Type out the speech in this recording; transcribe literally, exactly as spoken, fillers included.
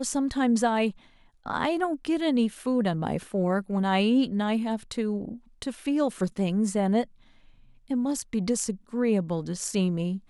Sometimes I I don't get any food on my fork when I eat, and I have to to feel for things in it. It must be disagreeable to see me